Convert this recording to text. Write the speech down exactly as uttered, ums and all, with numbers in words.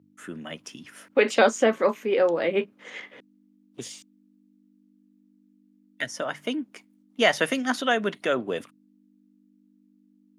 through my teeth. Which are several feet away. Yeah, so I think... Yeah, so I think that's what I would go with.